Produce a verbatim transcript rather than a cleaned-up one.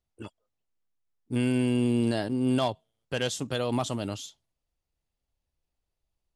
Mm, no, pero es, pero más o menos.